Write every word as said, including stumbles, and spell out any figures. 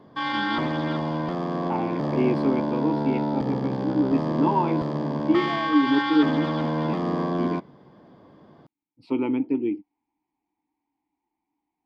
Y sobre todo si esta otra persona nos dice, no, es mentira y no te demuestra que es mentira, solamente lo